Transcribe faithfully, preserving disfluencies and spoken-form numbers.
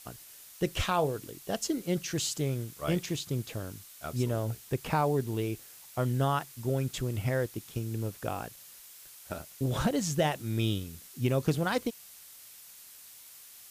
The cowardly. That's an interesting, right. interesting term. Absolutely. You know, the cowardly are not going to inherit the kingdom of God. What does that mean? You know, because when I think